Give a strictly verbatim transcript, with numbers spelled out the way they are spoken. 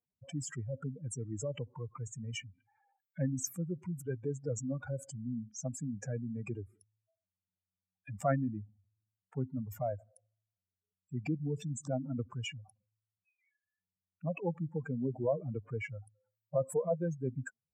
history happened as a result of procrastination, and it's further proof that this does not have to mean something entirely negative. And finally, point number five, you get more things done under pressure. Not all people can work well under pressure, but for others, they, bec-